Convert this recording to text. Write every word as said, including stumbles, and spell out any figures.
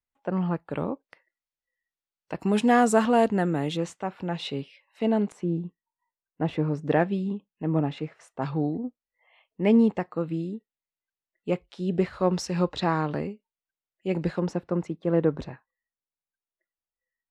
tenhle krok, tak možná zahlédneme, že stav našich financí, našeho zdraví nebo našich vztahů není takový, jaký bychom si ho přáli, jak bychom se v tom cítili dobře.